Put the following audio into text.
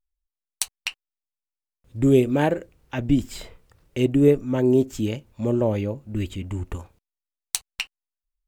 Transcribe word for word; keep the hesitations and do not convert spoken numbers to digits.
Dwe mar abich e dwe mang'ichie moloyo dweche duto.